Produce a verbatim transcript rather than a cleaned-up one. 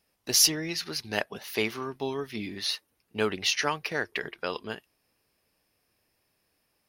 The series was met with favorable reviews, noting strong character development.